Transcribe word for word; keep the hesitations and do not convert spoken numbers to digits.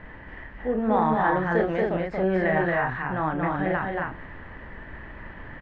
คุณหมอคะรู้สึกไม่สดชื่นเลยค่ะนอนไม่ค่อยหลับ